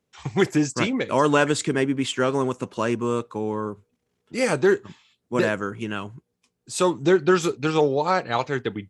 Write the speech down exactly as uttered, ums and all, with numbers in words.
with his right. teammates. Or Levis could maybe be struggling with the playbook or yeah, there whatever, there, you know. So there, there's a, there's a lot out there that we